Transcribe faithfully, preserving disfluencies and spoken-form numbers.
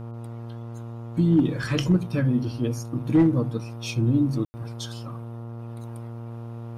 Би халимаг тавья гэхээс өдрийн бодол шөнийн зүйл болчихлоо.